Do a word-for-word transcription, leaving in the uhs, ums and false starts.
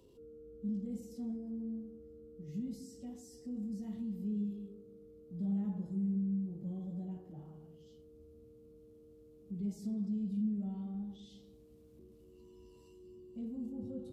Il descend jusqu'à ce que vous arriviez dans la brume au bord de la plage. Vous descendez du nuage et vous vous retrouvez